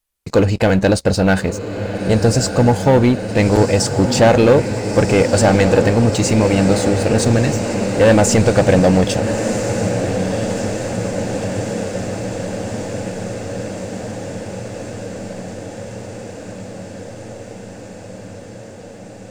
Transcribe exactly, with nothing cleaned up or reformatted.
psicológicamente a los personajes. Y entonces como hobby tengo escucharlo porque, o sea, me entretengo muchísimo viendo sus resúmenes y además siento que aprendo mucho.